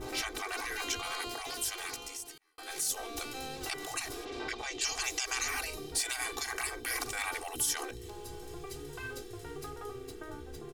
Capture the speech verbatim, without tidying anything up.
Giacomo partecipava alla produzione artistica del Sud, eppure a quei giovani temerari si deve ancora gran parte della rivoluzione.